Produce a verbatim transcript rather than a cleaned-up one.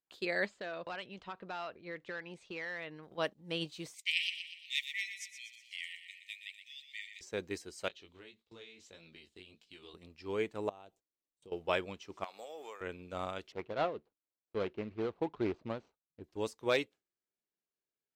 here. So why don't you talk about your journeys here and what made you stay? They said this is such a great place and we think you will enjoy it a lot. So why won't you come over and uh, check it out? So I came here for Christmas. It was quite